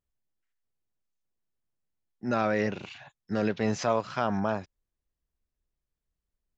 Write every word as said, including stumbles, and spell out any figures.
A ver, no lo he pensado jamás.